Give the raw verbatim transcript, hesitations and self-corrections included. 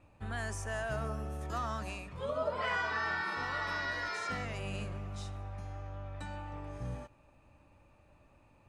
Myself longing for change.